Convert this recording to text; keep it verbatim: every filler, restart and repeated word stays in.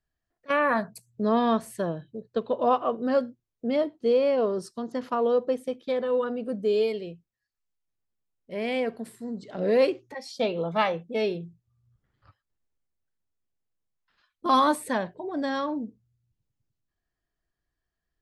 Ah, nossa, eu tô com- ó, ó, meu, meu Deus, quando você falou, eu pensei que era o amigo dele. É, eu confundi. Eita, Sheila, vai, e aí? Nossa, como não?